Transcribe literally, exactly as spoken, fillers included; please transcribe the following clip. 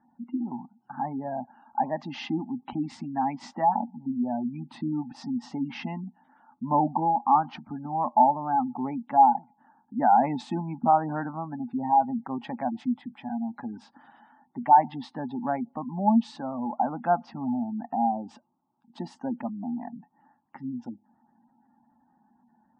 I do. I uh, I got to shoot with Casey Neistat, the uh, YouTube sensation, mogul, entrepreneur, all-around great guy. Yeah, I assume you've probably heard of him, and if you haven't, go check out his YouTube channel, because the guy just does it right. But more so, I look up to him as just like a man. Because he's like,